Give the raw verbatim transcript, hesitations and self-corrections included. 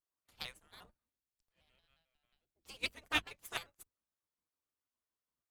Okay, so do you think that makes sense?